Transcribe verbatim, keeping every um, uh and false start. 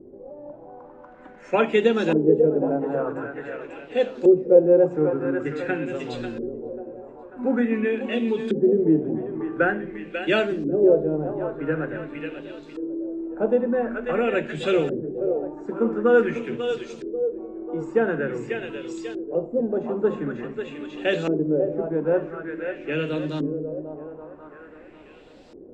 Fark edemeden geçirdim ben hayatı. Hep boşverlere sürdüm geçen zaman. Bugününü en mutlu günüm bildim. Ben yarın ne olacağını bilemeden. Kaderime ara ara küser oldum. Sıkıntılara düştüm. İsyan eder oldum. Aklım başında şimdi. Her halime şükreder, Yaradan'dan